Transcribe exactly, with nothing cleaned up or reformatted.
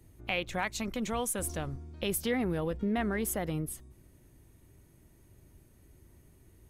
a traction control system, a steering wheel with memory settings,